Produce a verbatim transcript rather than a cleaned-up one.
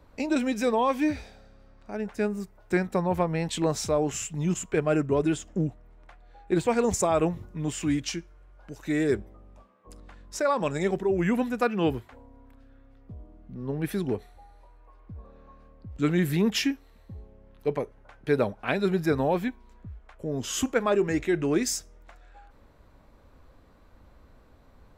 Em dois mil e dezenove, a Nintendo tenta novamente lançar os New Super Mario Bros. U. Eles só relançaram no Switch, porque... sei lá, mano, ninguém comprou o Wii U, vamos tentar de novo. Não me fisgou. dois mil e vinte... Opa, perdão. Aí em dois mil e dezenove, com o Super Mario Maker dois...